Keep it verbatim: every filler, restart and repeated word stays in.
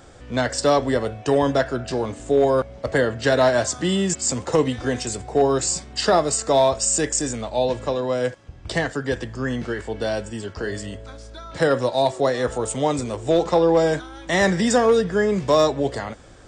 Next up, we have a Doernbecher Jordan four, a pair of Jedi S Bs, some Kobe Grinches of course, Travis Scott sixes in the olive colorway. Can't forget the green Grateful Deads, these are crazy. Pair of the off-white Air Force Ones in the Volt colorway. And these aren't really green, but we'll count it.